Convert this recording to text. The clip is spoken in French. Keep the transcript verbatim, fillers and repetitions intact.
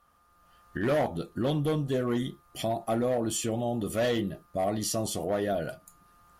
Lord Londonderry prend alors le surnom de Vane par licence royale.